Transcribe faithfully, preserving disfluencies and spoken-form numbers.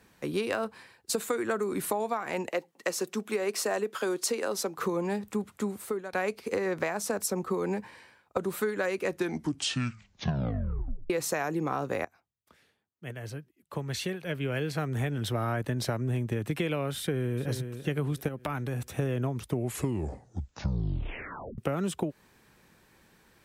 varieret, så føler du i forvejen, at altså, du bliver ikke særlig prioriteret som kunde. Du, du føler dig ikke øh, værdsat som kunde, og du føler ikke, at den butik er særlig meget værd. Men altså, kommercielt er vi jo alle sammen handelsvarer i den sammenhæng der. Det gælder også, øh, altså, jeg kan huske, da jeg var barn, der havde jeg enormt store fødder. Børnesko.